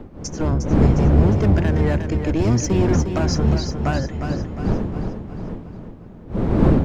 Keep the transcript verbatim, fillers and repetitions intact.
Demostró desde muy temprana edad que quería seguir los pasos de sus padres.